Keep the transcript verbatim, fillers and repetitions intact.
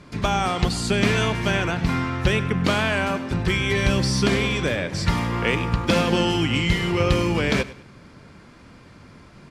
By myself, and I think about the P L C. That's A W O L.